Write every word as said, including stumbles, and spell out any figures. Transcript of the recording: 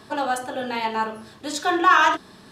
వస్తువులు ఉన్నాయన్నారు. రుషికొండలో